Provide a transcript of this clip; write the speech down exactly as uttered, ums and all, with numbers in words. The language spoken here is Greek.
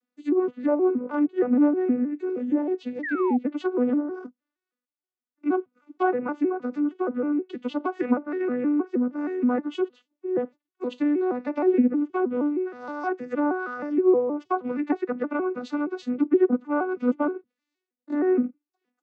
ώστε να καταλήγει πάντων να αντιδρά λίγο σπασμωδικά σε κάποια πράγματα σαν να τα συνειδητοποιεί από το τέλος πάντων.